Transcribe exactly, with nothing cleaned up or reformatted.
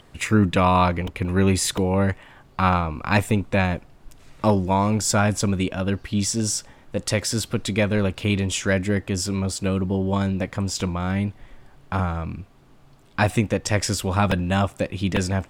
a true dog and can really score. Um, I think that alongside some of the other pieces that Texas put together, like Hayden Shredrick is the most notable one that comes to mind. Um, I think that Texas will have enough that he doesn't have